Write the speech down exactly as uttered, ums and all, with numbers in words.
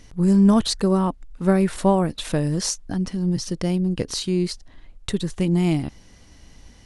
We'll not go up very far at first until Mister Damon gets used to the thin air.